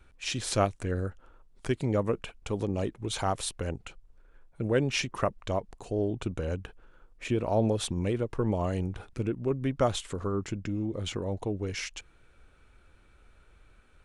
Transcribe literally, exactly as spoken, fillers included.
She sat there, thinking of it till the night was half spent, and when she crept up cold to bed, she had almost made up her mind that it would be best for her to do as her uncle wished.